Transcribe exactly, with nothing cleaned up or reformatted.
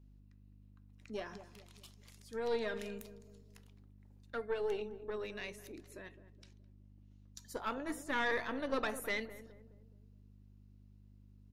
Yeah, it's really yummy. A really, really nice sweet scent. So I'm gonna start, I'm gonna go by scent.